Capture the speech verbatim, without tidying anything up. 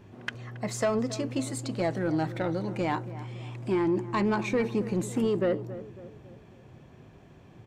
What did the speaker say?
I've sewn the two pieces together and left our little gap. And I'm not sure if you can see, but